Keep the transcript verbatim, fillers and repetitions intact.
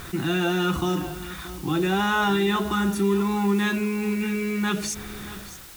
آخر ولا يقتلون النفس